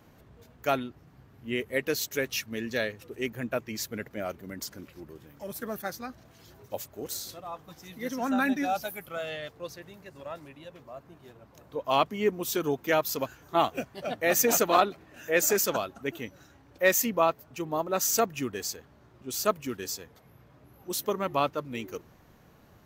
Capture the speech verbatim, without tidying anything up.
कल ये at a stretch मिल जाए तो एक घंटा तीस मिनट में आर्गुमेंट्स कंक्लूड हो जाएंगे और उसके बाद फैसला ऑफ कोर्स। सर आपको चीफ जस्टिस साहब ने कहा था कि प्रोसीडिंग के दौरान मीडिया पे बात नहीं किया करते, तो आप ये मुझसे रोक के आप सवाल, हाँ ऐसे सवाल ऐसे सवाल देखें, ऐसी बात जो मामला सब जुडिस है जो सब जुडिस है उस पर मैं बात अब नहीं करूँ।